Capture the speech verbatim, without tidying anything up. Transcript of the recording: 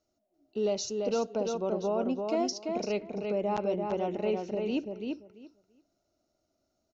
Les tropes borbòniques recuperaven per al rei Felip